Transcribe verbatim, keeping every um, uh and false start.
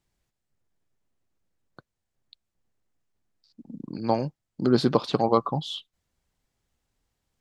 Non, me laisser partir en vacances.